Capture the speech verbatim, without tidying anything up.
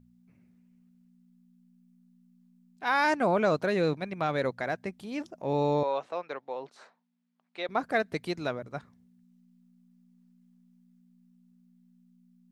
Ah, no, la otra yo me animaba a ver o Karate Kid o Thunderbolts. Que más Karate Kid, la verdad.